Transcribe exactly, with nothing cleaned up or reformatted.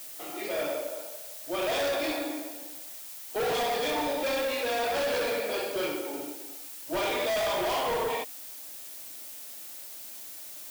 ولكن أؤخرك إلى أجل أجلته وإلى وقت